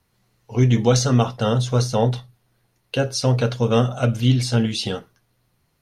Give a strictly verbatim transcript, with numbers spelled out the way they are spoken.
Rue du Bois Saint-Martin, soixante, quatre cent quatre-vingts Abbeville-Saint-Lucien